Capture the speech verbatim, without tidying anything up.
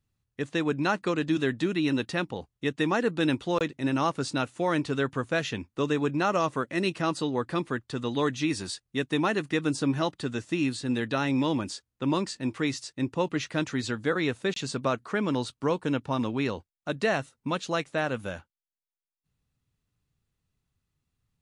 If they would not go to do their duty in the temple, yet they might have been employed in an office not foreign to their profession, though they would not offer any counsel or comfort to the Lord Jesus, yet they might have given some help to the thieves in their dying moments. The monks and priests in popish countries are very officious about criminals broken upon the wheel, a death much like that of the